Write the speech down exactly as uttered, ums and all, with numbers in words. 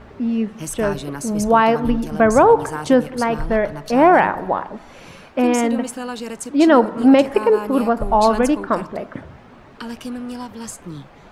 is just wildly Baroque, just like their era was. And, you know, Mexican food was already complex.